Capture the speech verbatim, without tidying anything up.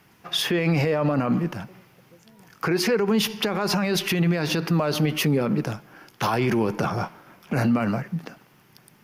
수행해야만 합니다. 그래서 여러분 십자가상에서 주님이 하셨던 말씀이 중요합니다. 다 이루었다 라는 말 말입니다.